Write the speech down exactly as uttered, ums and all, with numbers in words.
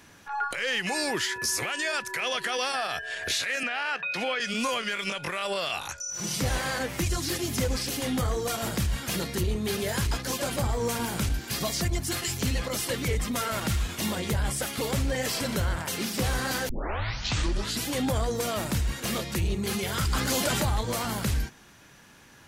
Эй, муж, звонят колокола, жена твой номер набрала. Я видел в жизни девушек немало, но ты меня околдовала. Волшебница ты или просто ведьма, моя законная жена. Я девушек немало, но ты меня околдовала.